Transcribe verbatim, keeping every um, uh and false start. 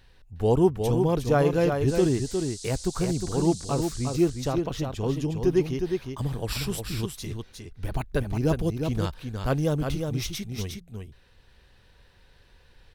বরফ জমার জায়গায় ভেতরে এতখানি বরফ আর ফ্রিজের চারপাশে জল জমতে দেখে আমার অস্বস্তি হচ্ছে। ব্যাপারটা নিরাপদ কিনা তা নিয়ে আমি ঠিক নিশ্চিত নই।